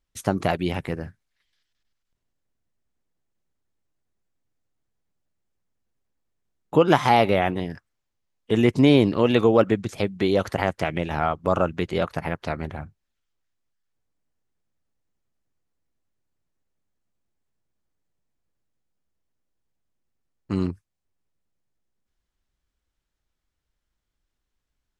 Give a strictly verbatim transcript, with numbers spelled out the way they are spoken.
استمتع بيها كده. كل حاجة يعني. الاتنين، قول لي جوه البيت بتحب ايه اكتر حاجة بتعملها، بره البيت ايه اكتر حاجة بتعملها؟ امم.